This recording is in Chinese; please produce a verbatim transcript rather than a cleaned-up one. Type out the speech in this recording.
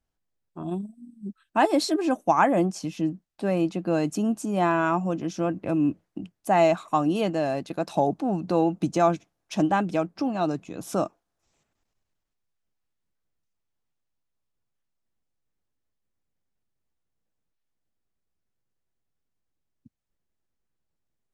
哦，而且是不是华人其实对这个经济啊，或者说嗯，在行业的这个头部都比较承担比较重要的角色。